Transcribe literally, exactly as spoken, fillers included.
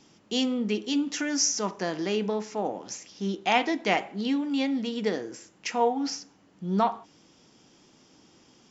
In the interests of the labour force, he added that union leaders chose not